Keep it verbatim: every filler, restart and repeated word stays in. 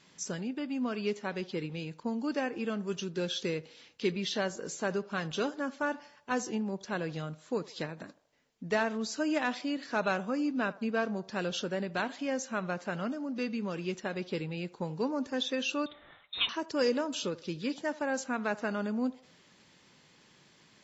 سانی به بیماری تب کریمه کنگو در ایران وجود داشته که بیش از صد و پنجاه نفر از این مبتلایان فوت کردند. در روزهای اخیر خبرهایی مبنی بر مبتلا شدن برخی از هموطنانمون به بیماری تب کریمه کنگو منتشر شد. حتی اعلام شد که یک نفر از هموطنانمون